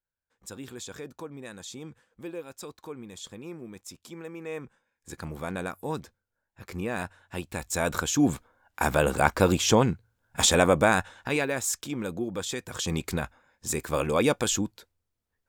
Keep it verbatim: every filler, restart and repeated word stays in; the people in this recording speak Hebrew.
צריך לשחד כל מיני אנשים ולרצות כל מיני שכנים ומציקים למיניהם. זה כמובן עלה עוד. הקנייה הייתה צעד חשוב, אבל רק הראשון. השלב הבא היה להסכים לגור בשטח שנקנה. זה כבר לא היה פשוט.